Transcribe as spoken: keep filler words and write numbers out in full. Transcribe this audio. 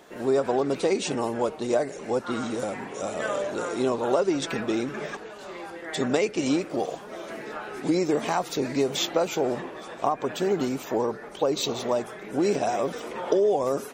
We have a limitation on what the what the, uh, uh, the you know the levies can be. To make it equal, we either have to give special opportunity for places like we have, or